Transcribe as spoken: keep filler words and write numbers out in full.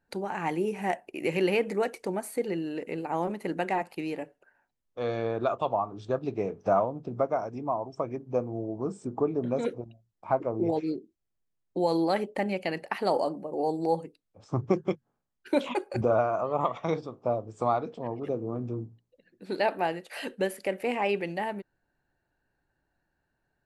طبق عليها اللي هي دلوقتي تمثل ال- العوامة البجعة الكبيرة. آه لا طبعا مش جاب لي جاب، ده عوامة البجعة دي معروفة جدا، وبص كل الناس بتضحك بيها. وال... والله التانية كانت أحلى وأكبر والله. ده أغرب حاجة شفتها، بس ما عادتش موجودة اليومين دول. لا معلش، بس كان فيها عيب إنها